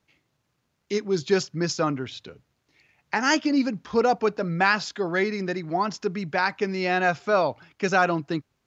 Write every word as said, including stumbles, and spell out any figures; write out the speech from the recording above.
it was just misunderstood. And I can even put up with the masquerading that he wants to be back in the N F L because I don't think